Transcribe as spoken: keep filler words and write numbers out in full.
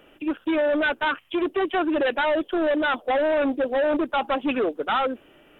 这个费用那大，这个再叫这个的，大家说那黄文的黄文的大八十六个大。